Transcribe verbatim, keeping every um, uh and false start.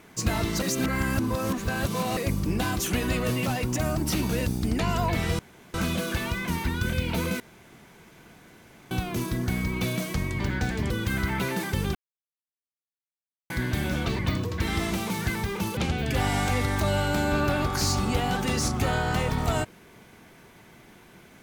It's not just that move that boy. Not really when you right down to it now.